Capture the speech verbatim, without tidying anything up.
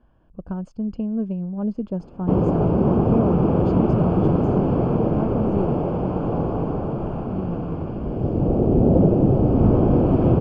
but Constantine Levine wanted to justify himself and feel like she was conscious.